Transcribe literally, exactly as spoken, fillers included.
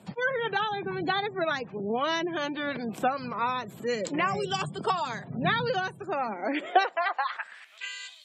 four hundred dollars and we got it for like one hundred and something odd cents. Now we lost the car. Now we lost the car.